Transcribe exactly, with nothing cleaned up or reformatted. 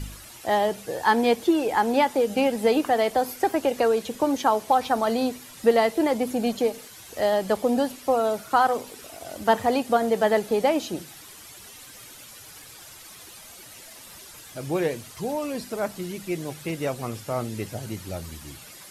امنیتي امنیت ډیر ضعیف دی. تاسو څه فکر کوئ چې کوم شاوخوا شمالي ولایتونه داسې دي چې د کندوز په ښار برخلیک باندې بدل کېدای شي؟ ګوره ټول ستراتیژیکې نقطې د افغانستان بې تهدید لاندې دي.